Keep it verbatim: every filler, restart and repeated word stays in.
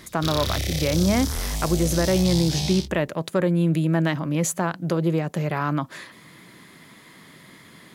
stanovovať denne a bude zverejnený vždy pred otvorením výmenného miesta do deviatej ráno.